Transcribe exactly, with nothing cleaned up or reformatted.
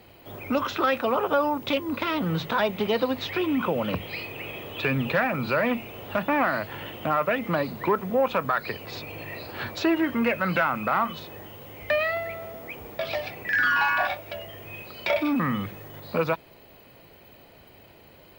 Looks like a lot of old tin cans tied together with string, Corny. Tin cans, eh? Ha-ha! Now they'd make good water buckets. See if you can get them down, Bounce. Hmm, there's a